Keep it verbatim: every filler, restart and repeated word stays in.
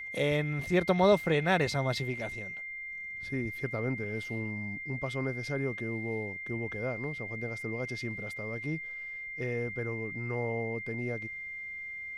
en cierto modo, frenar esa masificación. Sí, ciertamente, es un, un paso necesario que hubo que, hubo que dar, ¿no? San Juan de Gaztelugatxe siempre ha estado aquí, eh, pero no tenía...